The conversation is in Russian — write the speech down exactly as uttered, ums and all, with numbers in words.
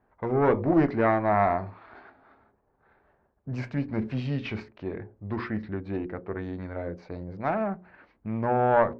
Вот, будет ли она действительно физически душить людей, которые ей не нравятся, я не знаю. Но